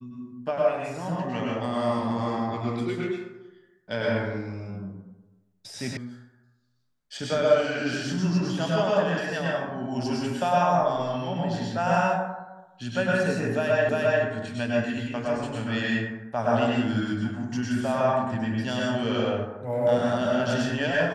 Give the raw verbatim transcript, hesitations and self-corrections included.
Par exemple, un, un- un autre truc, euh, c'est, je sais pas, je, je- je me suis un peu intéressé hein, aux, aux jeux de phare à un moment, mais j'ai pas, j'ai pas eu cette vibe, vibe que tu m'as décrit. Par exemple, tu m'avais parlé de, de beaucoup de jeux de phare, que tu aimais bien, un peu, euh, un, un- un ingénieur.